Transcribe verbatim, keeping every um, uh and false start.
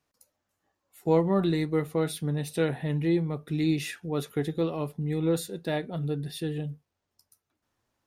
Former Labour First Minister Henry McLeish was critical of Mueller's attack on the decision.